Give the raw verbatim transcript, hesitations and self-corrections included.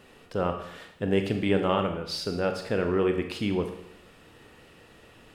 Uh, and they can be anonymous, and that's kind of really the key with